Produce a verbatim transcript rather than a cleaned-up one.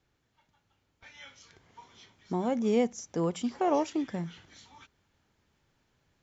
молодец ты очень хорошенькая